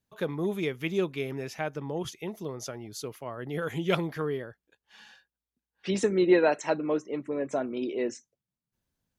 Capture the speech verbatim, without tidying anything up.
a movie, a video game that's had the most influence on you so far in your young career? Piece of media that's had the most influence on me is